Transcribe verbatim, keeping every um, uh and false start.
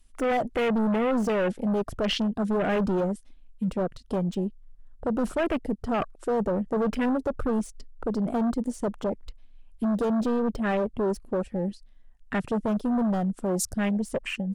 "Let there be no reserve in the expression of your ideas," interrupted Genji. But before they could talk further, the return of the priest put an end to the subject, and Genji retired to his quarters, after thanking the nun for his kind reception.